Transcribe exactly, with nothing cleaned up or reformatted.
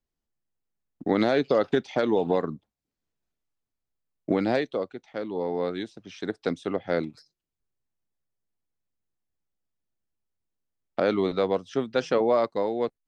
ونهايته اكيد حلوه برضه. ونهايته اكيد حلوه، ويوسف الشريف تمثيله حلو. حلو ده برضه، شوف ده شوقك اهوت.